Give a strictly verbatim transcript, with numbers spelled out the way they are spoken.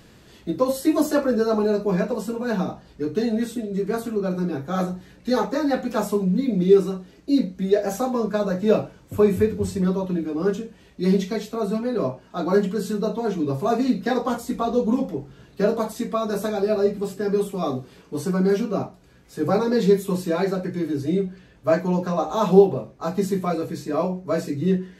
Então, se você aprender da maneira correta, você não vai errar. Eu tenho isso em diversos lugares da minha casa. Tem até a minha aplicação de mesa, em pia. Essa bancada aqui, ó, foi feita com cimento autonivelante e a gente quer te trazer o melhor. Agora a gente precisa da tua ajuda. Flávio, quero participar do grupo. Quero participar dessa galera aí que você tem abençoado. Você vai me ajudar. Você vai nas minhas redes sociais, app Vizinho, vai colocar lá, arroba, aqui se faz oficial, vai seguir.